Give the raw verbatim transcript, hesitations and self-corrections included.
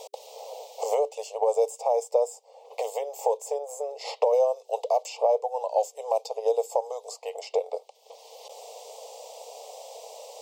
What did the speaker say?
Wörtlich übersetzt heißt das Gewinn vor Zinsen, Steuern und Abschreibungen auf immaterielle Vermögensgegenstände.